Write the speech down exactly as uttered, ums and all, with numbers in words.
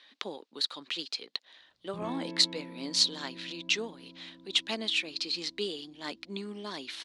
port was completed, Laurent experienced lively joy, which penetrated his being like new life